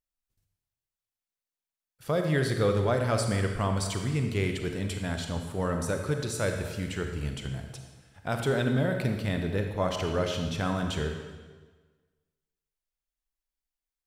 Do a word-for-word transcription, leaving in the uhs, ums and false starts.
Five years ago, the White House made a promise to re-engage with international forums that could decide the future of the Internet. After an American candidate quashed a Russian challenger,